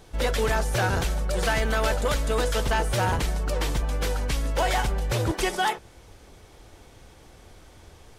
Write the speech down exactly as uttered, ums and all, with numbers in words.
Pia kurasa, tuzae na watoto weso tasa. Oya, mchezo